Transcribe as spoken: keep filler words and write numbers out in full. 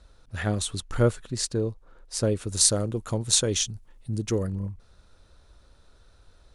The house was perfectly still, save for the sound of conversation in the drawing-room.